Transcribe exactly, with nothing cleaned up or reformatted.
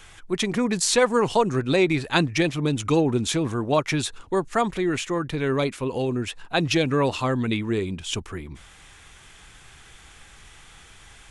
which included several hundred ladies' and gentlemen's gold and silver watches, were promptly restored to their rightful owners, and general harmony reigned supreme.